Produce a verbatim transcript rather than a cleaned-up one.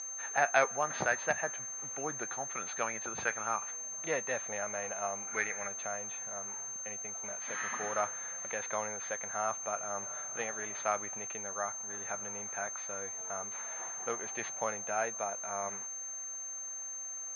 At, at one stage, that had to void the confidence going into the second half. Yeah, definitely. I mean, um, we didn't want to change um, anything from that second quarter, I guess, going into the second half. But um, I think it really started with Nick in the ruck, really having an impact. So, um, look, it was a disappointing day, but um,